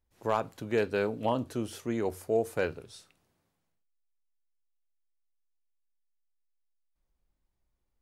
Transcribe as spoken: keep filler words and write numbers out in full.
grab together one, two, three or four feathers.